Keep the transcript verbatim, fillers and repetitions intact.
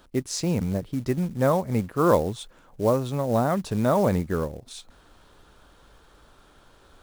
It seemed that he didn't know any girls, wasn't allowed to know any girls.